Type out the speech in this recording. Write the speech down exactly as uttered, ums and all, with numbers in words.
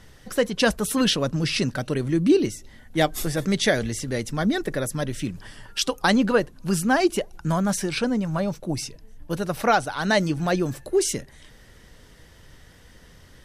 Кстати, часто слышу от мужчин, которые влюбились, я то есть, отмечаю для себя эти моменты, когда смотрю фильм, что они говорят, вы знаете, но она совершенно не в моем вкусе. Вот эта фраза «она не в моем вкусе»,